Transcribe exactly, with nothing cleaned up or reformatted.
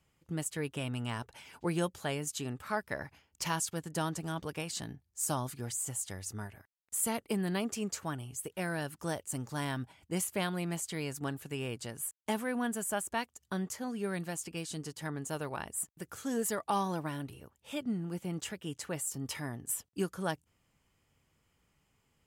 mystery gaming app where you'll play as June Parker, tasked with a daunting obligation: solve your sister's murder. Set in the nineteen twenties, the era of glitz and glam, this family mystery is one for the ages. Everyone's a suspect until your investigation determines otherwise. The clues are all around you, hidden within tricky twists and turns. You'll collect